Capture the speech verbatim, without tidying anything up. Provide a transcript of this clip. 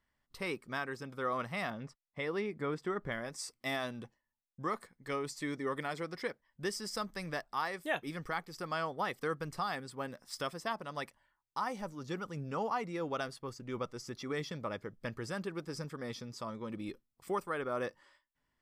take matters into their own hands, Haley goes to her parents and Brooke goes to the organizer of the trip. This is something that I've yeah. even practiced in my own life. There have been times when stuff has happened. I'm like, I have legitimately no idea what I'm supposed to do about this situation, but I've been presented with this information, so I'm going to be forthright about it.